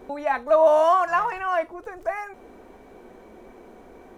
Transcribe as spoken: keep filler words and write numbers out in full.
กูอยากรู้เล่าให้หน่อยกูตื่นเต้น